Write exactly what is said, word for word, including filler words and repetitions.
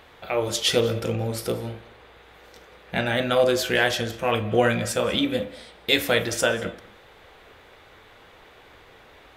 I was chilling through most of them. And I know this reaction is probably boring as hell, even if I decided to